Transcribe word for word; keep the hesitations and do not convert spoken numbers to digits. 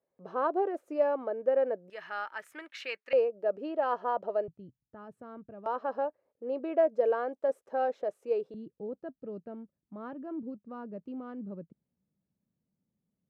भाभरस्य मन्दरनद्यः अस्मिन् क्षेत्रे गभीराः भवन्ति, तासां प्रवाहः निबिडजलान्तस्थशस्यैः ओतप्रोतं मार्गं भूत्वा गतिमान् भवति।